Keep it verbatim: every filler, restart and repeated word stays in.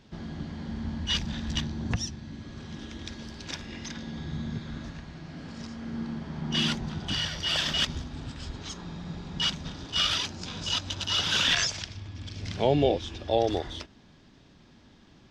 Almost, almost.